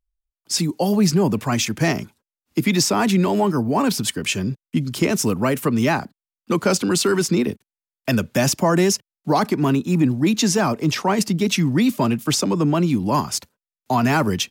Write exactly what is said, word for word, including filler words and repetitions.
so you always know the price you're paying. If you decide you no longer want a subscription, you can cancel it right from the app. No customer service needed. And the best part is, Rocket Money even reaches out and tries to get you refunded for some of the money you lost. On average,